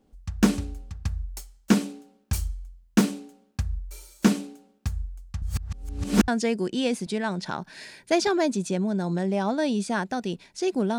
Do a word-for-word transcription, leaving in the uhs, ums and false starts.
这一股 E S G 浪潮，在上半集节目呢，我们聊了一下到底这一股浪